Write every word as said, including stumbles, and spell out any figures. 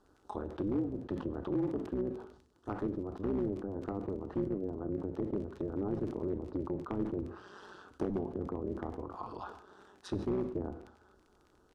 koetti miehet tekivät ulkotyötä, rakentivat veneitä ja kaatoivat hirviä, vai mitä tekivät, ja naiset olivat niin kuin kaiken pomo, joka oli katon alla. Se selkeä